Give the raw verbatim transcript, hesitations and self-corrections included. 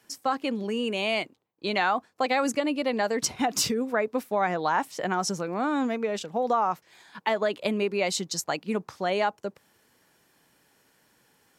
Just fucking lean in, you know? Like, I was going to get another tattoo right before I left, and I was just like, well, maybe I should hold off. I like, and maybe I should just, like, you know, play up the